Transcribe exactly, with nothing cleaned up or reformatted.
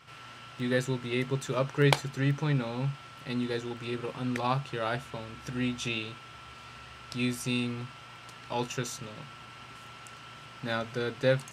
you guys will be able to upgrade to three point oh, and you guys will be able to unlock your iPhone three G using Ultra Snow. Now the dev